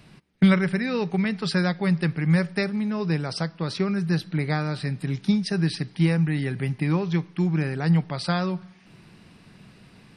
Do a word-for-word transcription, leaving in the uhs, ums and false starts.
En el referido documento se da cuenta en primer término de las actuaciones desplegadas entre el quince de septiembre y el veintidós de octubre del año pasado